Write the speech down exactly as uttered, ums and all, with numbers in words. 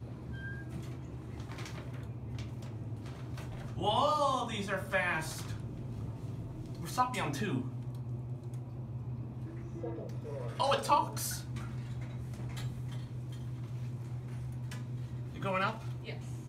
Whoa, these are fast. We're stopping on two. Oh, it talks. You going up? Yes.